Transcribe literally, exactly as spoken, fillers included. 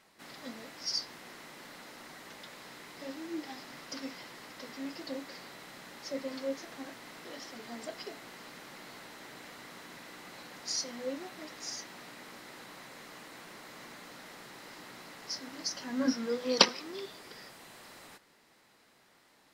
Eins. And then three. Don't make it dark. So then it's up, the thing ends up here. So it's so this camera's really annoying me.